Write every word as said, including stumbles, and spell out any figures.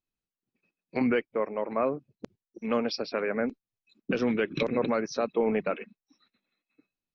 Un vector normal no necessàriament és un vector normalitzat o unitari.